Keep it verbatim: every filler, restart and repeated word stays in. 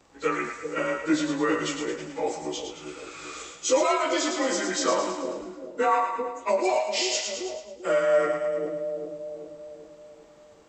Uh, this is where this way, both of us. So I'm disappointed in myself. Now, I watched uh,